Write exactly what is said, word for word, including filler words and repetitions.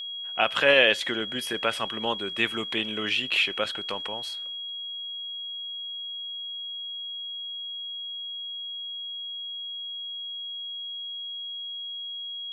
Après, est-ce que le but c'est pas simplement de développer une logique? Je sais pas ce que t'en penses.